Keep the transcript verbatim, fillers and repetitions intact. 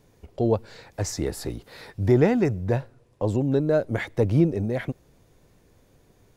القوى السياسية. دلالة ده أظن إننا محتاجين إن إحنا